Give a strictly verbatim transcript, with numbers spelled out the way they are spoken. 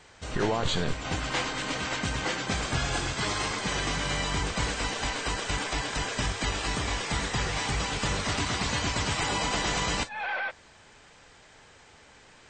You're watching it.